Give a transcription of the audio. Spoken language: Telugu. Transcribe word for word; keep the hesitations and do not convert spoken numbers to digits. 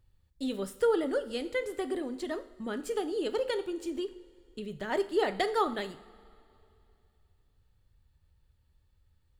ఈ వస్తువులను ఎంట్రన్స్ దగ్గర ఉంచడం మంచిదని ఎవరికనిపించింది? ఇవి దారికి అడ్డంగా ఉన్నాయి.